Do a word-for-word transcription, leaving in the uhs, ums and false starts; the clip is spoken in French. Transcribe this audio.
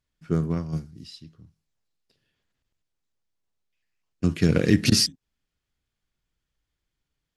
qu'on peut avoir euh, ici, quoi. Donc, euh, et puis,